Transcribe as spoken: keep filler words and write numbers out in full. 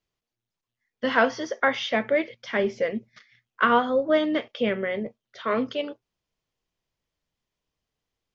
The houses are Shepherd Tyson, Alwyn Cameron, Tonkin